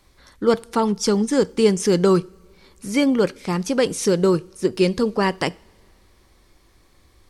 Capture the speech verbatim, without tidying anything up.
Luật phòng chống rửa tiền sửa đổi. Riêng luật khám chữa bệnh sửa đổi dự kiến thông qua tại